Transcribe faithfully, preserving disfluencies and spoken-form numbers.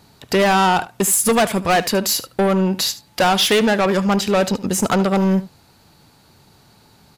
der ist so weit verbreitet und da schweben ja, glaube ich, auch manche Leute mit ein bisschen anderen